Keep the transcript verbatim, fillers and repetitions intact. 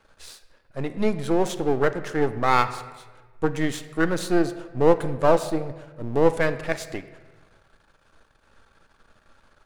An inexhaustible repertory of masks produced grimaces more convulsing and more fantastic